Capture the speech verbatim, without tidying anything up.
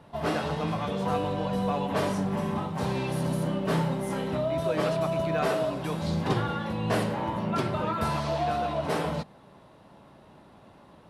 Lahat ng makakasama mo ay pawang mabubuhay. Dito ay mas makikilala mo ang Diyos. Dito ay mas makikilala mo ang Diyos.